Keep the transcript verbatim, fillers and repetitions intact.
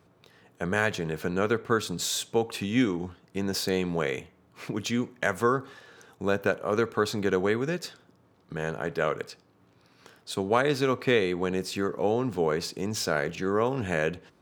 Imagine if another person spoke to you in the same way. Would you ever let that other person get away with it? Man, I doubt it. So why is it okay when it's your own voice inside your own head